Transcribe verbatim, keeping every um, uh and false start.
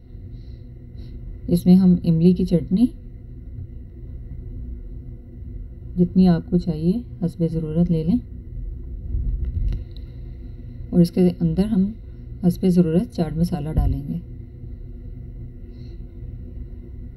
इसमें हम इमली की चटनी जितनी आपको चाहिए हस्बे ज़रूरत ले लें और इसके अंदर हम हस्बे ज़रूरत चाट मसाला डालेंगे।